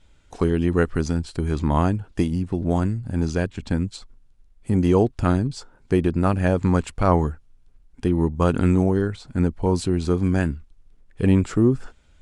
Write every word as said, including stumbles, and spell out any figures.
clearly represents to his mind the evil one and his adjutants. In the old times, they did not have much power. They were but annoyers and opposers of men. And in truth,